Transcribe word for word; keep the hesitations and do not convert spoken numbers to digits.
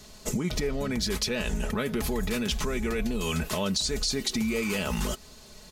Weekday mornings at ten, right before Dennis Prager at noon on six sixty A M.